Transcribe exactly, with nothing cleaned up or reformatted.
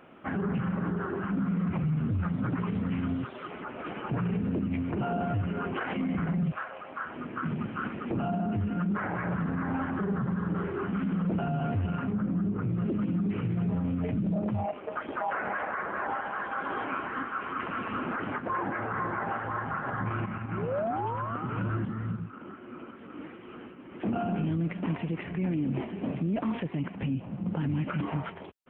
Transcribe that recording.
An unexpected experience. New Office X P by Microsoft.